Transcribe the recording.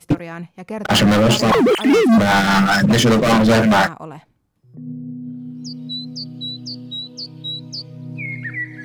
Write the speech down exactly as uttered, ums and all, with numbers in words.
historiaan ja kertoo, että ole.